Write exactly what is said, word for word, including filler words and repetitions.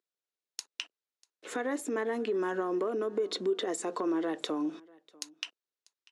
Faras ma rangi ma rombo nobet but asako maratong'.